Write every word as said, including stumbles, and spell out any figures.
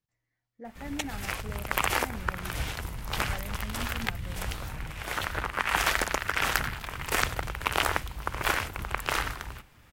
La femmina ha una colorazione nero-violacea, apparentemente marrone chiaro.